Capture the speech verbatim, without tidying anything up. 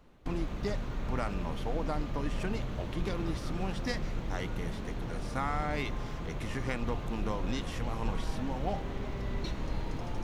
ここに行ってプランの相談と一緒にお気軽に質問して体験してください。機種編ロックンロールにスマホの質問を